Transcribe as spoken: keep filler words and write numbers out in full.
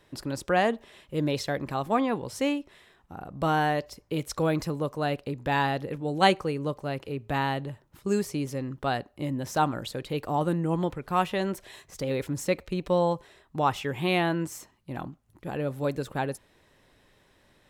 It's going to spread. It may start in California. We'll see. Uh, but it's going to look like a bad, it will likely look like a bad flu season, but in the summer. So take all the normal precautions, stay away from sick people, wash your hands, you know, try to avoid those crowded.